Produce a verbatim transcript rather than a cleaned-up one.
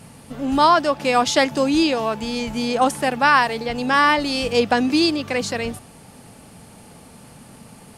Un modo che ho scelto io di, di osservare gli animali e i bambini crescere insieme.